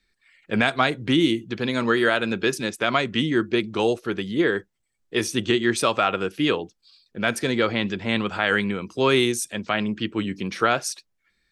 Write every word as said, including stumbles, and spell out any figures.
And that might be, depending on where you're at in the business, that might be your big goal for the year, is to get yourself out of the field. And that's going to go hand in hand with hiring new employees and finding people you can trust.